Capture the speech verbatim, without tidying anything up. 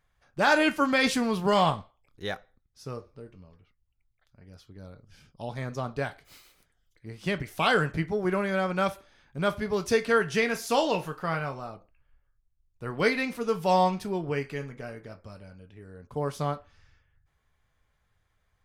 That information was wrong. Yeah. So they're demoted. I guess we got all hands on deck. You can't be firing people. We don't even have enough enough people to take care of Jaina Solo, for crying out loud. They're waiting for the Vong to awaken, the guy who got butt-ended here in Coruscant.